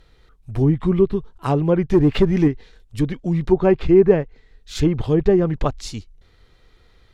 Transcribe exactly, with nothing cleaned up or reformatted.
বইগুলো তো আলমারিতে রেখে দিলে যদি উইপোকায় খেয়ে দেয় সেই ভয়টাই আমি পাচ্ছি।